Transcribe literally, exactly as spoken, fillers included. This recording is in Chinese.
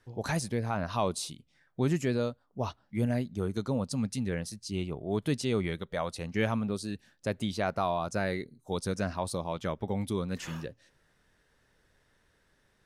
我开始对他很好奇，我就觉得哇，原来有一个跟我这么近的人是街友。我对街友有一个标签，觉得他们都是在地下道啊，在火车站好手好脚不工作的那群人。